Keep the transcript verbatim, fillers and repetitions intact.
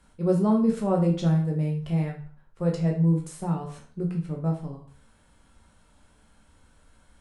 It was long before they joined the main camp, for it had moved south, looking for buffalo.